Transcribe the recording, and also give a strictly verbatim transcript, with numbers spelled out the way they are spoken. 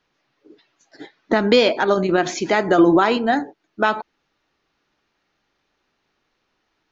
També a la Universitat de Lovaina va